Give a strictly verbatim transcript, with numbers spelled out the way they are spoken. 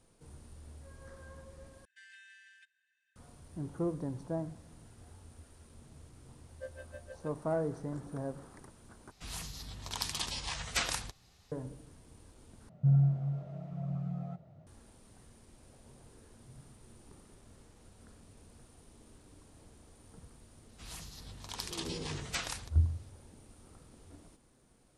improved in strength. So far he seems to have